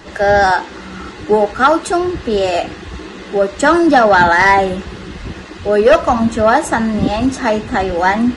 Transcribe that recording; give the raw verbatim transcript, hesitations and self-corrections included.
个我高中毕业，我中Jawa Lai，我有工作三年在台湾。